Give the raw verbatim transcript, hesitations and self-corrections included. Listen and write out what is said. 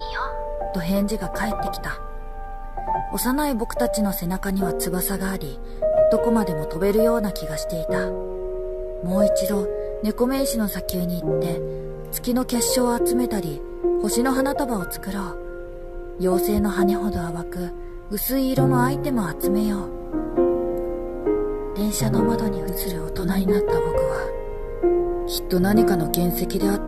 と返事が返ってきた。幼い僕たちの背中には翼があり、どこまでも飛べるような気がしていた。もう一度猫名刺の砂丘に行って月の結晶を集めたり、星の花束を作ろう。妖精の羽ほど淡く薄い色のアイテムを集めよう。電車の窓に映る大人になった僕は、きっと何かの原石であった